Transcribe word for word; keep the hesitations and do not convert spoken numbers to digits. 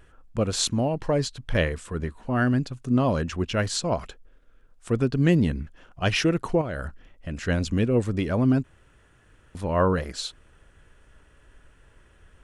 but a small price to pay for the acquirement of the knowledge which I sought, for the dominion I should acquire and transmit over the element of our race.